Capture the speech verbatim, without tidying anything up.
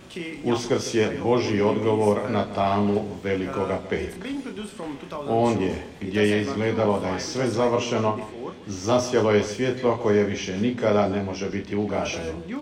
Uskrs je Božji odgovor na tamu Velikoga petka. Ondje gdje je izgledalo da je sve završeno, zasjalo je svjetlo koje više nikada ne može biti ugašeno.